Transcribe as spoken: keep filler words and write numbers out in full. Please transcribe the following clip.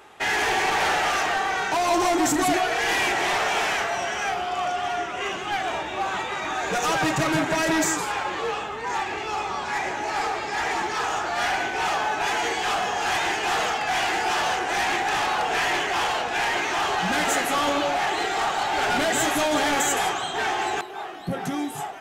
All workers what? The up-and-coming fighters. Mexico, Mexico has produced